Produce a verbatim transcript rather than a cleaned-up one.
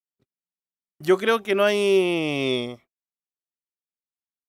Yo creo que no hay